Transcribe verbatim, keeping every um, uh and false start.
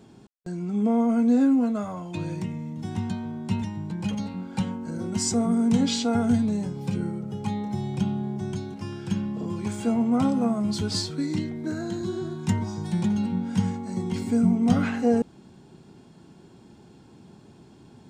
In the morning when I wake and the sun is shining through, oh, you fill my lungs with sweetness and you fill my head.